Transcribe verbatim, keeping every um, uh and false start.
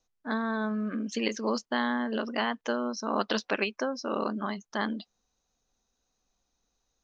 Am, si les gustan los gatos o otros perritos o no están.